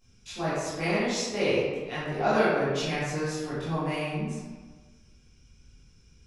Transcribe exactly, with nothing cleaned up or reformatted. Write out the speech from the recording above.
like Spanish steak and the other good chances for ptomaines?